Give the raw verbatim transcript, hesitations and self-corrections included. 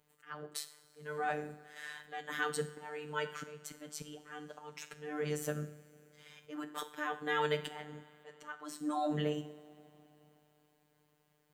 out in a row. Learn how to bury my creativity and entrepreneurism. It would pop out now and again, but that was normally